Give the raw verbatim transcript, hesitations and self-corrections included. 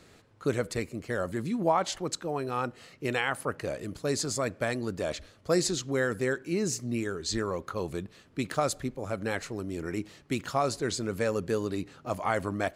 could have taken care of. Have you watched what's going on in Africa, in places like Bangladesh, places where there is near zero COVID because people have natural immunity, because there's an availability of ivermectin